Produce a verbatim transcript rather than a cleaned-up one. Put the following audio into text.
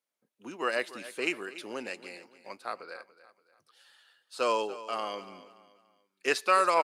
we were actually favored to win that game on top of that. So um, it started off